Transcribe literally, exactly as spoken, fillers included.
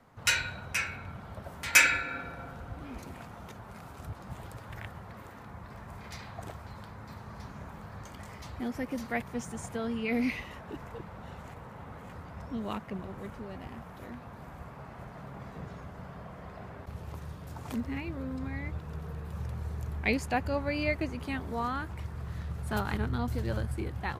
It looks like his breakfast is still here. We'll walk him over to it after. And hi, Rumour. Are you stuck over here because you can't walk? So I don't know if you'll be able to see it that